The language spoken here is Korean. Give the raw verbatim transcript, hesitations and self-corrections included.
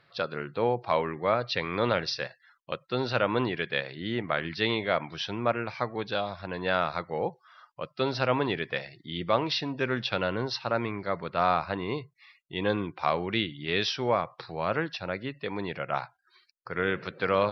자들도 바울과 쟁론할세 어떤 사람은 이르되 이 말쟁이가 무슨 말을 하고자 하느냐 하고 어떤 사람은 이르되 이방신들을 전하는 사람인가 보다 하니 이는 바울이 예수와 부활을 전하기 때문이러라. 그를 붙들어